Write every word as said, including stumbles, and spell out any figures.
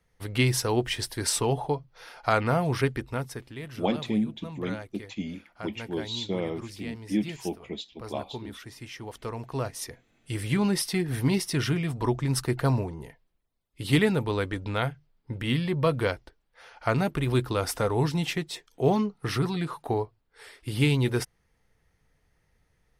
В гей-сообществе Сохо она уже пятнадцать лет жила в уютном браке, однако они были друзьями с детства, познакомившись еще во втором классе, и в юности вместе жили в бруклинской коммуне. Елена была бедна, Билли богат. Она привыкла осторожничать, он жил легко. Ей недостаточно